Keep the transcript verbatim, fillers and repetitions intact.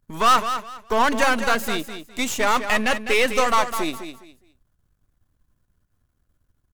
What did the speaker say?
ਵਾਹ, ਕੌਣ ਜਾਣਦਾ ਸੀ ਕਿ ਸ਼ਿਆਮ ਇੰਨਾ ਤੇਜ਼ ਦੌੜਾਕ ਸੀ।